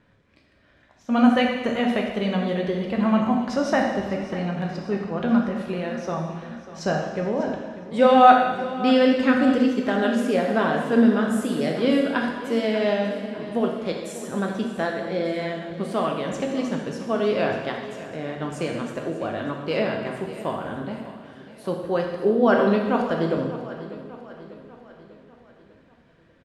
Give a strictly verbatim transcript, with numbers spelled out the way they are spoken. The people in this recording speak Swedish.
Som man har sett effekter inom juridiken har man också sett effekter inom hälso- och sjukvården, att det är fler som söker vård. Ja, det är väl kanske inte riktigt analyserat varför, men man ser ju att eh, våldtäkts, om man tittar eh, på Sahlgrenska till exempel, så har det ju ökat eh, de senaste åren och det ökar fortfarande. Så på ett år, och nu pratar vi då